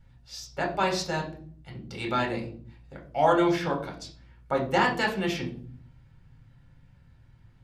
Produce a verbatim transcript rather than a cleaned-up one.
Step by step and day by day. There are no shortcuts. By that definition,